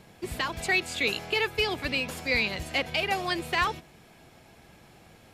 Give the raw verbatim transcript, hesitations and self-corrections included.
South Trade Street. Get a feel for the experience at eight oh one South